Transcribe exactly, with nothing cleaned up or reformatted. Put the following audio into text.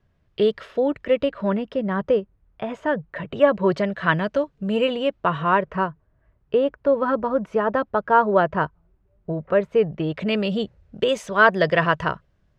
एक food critic होने के नाते ऐसा घटिया भोजन खाना तो मेरे लिए पहाड़ था। एक तो वह बहुत ज्यादा पका हुआ था, ऊपर से देखने में ही बेस्वाद लग रहा था।